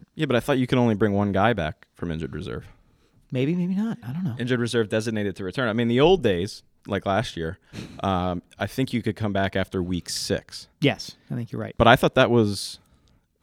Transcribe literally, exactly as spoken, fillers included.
Yeah, but I thought you could only bring one guy back from injured reserve. Maybe, maybe not. I don't know. Injured reserve designated to return. I mean, the old days, like last year, um, I think you could come back after week six. Yes, I think you're right. But I thought that was